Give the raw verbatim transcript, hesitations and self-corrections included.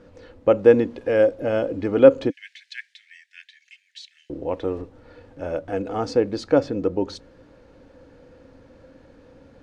but then it uh, uh, developed into a trajectory that includes water. Uh, and as I discuss in the books,